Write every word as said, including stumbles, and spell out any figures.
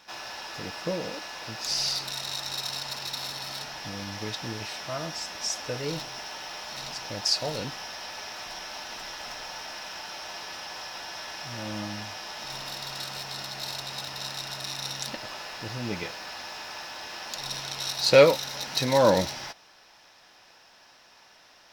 twenty-four. It's um, reasonably fast, steady. It's quite solid. Um, yeah, this will be good. So tomorrow.